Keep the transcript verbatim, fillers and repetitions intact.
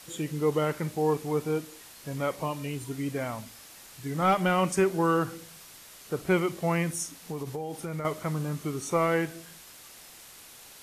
so you can go back and forth with it, and that pump needs to be down. Do not mount it where the pivot points, where the bolts end out coming in through the side.